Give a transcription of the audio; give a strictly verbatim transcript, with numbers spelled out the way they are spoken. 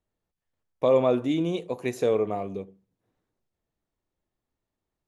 Paolo Maldini o Cristiano Ronaldo?